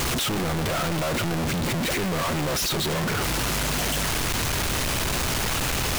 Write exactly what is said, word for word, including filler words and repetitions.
Zunahme der Einleitungen wiegen immer Anlass zur Sorge.